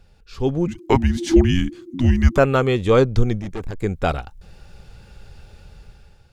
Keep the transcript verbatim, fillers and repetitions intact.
সবুজ আবির ছড়িয়ে দুই নেতার নামে জয়ধ্বনি দিতে থাকেন তারা।